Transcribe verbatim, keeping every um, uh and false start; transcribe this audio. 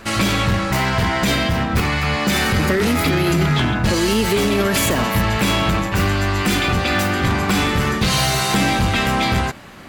thirty-three, believe in yourself.